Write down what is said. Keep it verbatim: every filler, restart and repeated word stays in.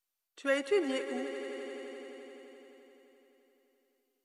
Tu as étudié où?